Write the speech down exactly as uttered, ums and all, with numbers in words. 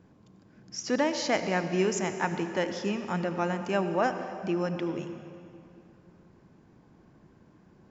Students shared their views and updated him on the volunteer work they were doing.